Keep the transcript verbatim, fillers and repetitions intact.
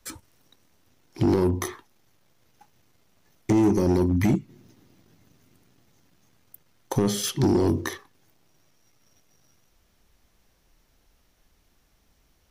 log A over log B, cos log